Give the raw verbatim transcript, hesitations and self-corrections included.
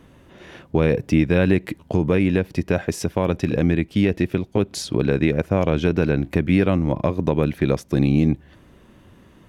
ويأتي ذلك قبيل افتتاح السفارة الأمريكية في القدس، والذي أثار جدلا كبيرا وأغضب الفلسطينيين.